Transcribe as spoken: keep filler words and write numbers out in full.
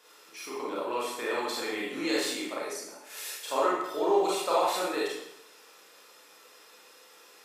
줄 겁니다. 올라오실 때 여러분 저에게 유의하시기 바라겠습니다. 저를 보러 오고 싶다고 하셨는데